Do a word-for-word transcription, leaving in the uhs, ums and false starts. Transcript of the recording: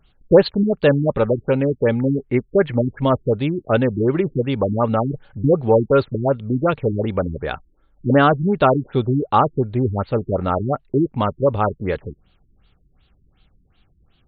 ટેસ્ટમાં તેમના પ્રદર્શને તેમને એક જ મેચમાં સદી અને બેવડી સદી બનાવનાર ડગ વોલ્ટર્સ બાદ બીજા ખેલાડી બનાવ્યા અને આજની તારીખ સુધી આ સિદ્ધિ હાંસલ કરનારા એકમાત્ર ભારતીય છે.